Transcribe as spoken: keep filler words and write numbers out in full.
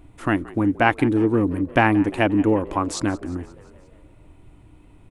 Frank went back into the room and banged the cabin door upon snapping it.